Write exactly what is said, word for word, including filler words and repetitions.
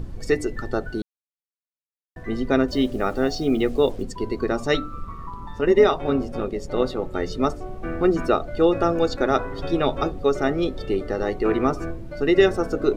苦節語ってい身近な地域の新しい魅力を見つけてください。それでは本日のゲストを紹介します。本日は京丹後市から比企野明子さんに来ていただいております。それでは早速